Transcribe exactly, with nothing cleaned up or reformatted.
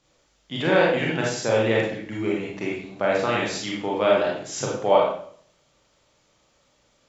you don't you don't necessarily have to do anything, but as long as you provide like support